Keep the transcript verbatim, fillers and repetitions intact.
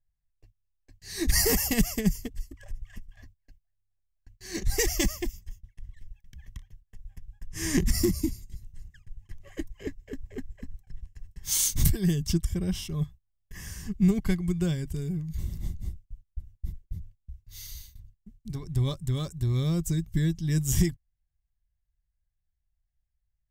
Блять, что-то хорошо. Ну, как бы, да, это... Два, два, двадцать пять лет за...